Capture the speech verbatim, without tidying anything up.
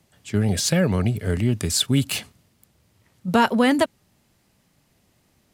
during a ceremony earlier this week. But when the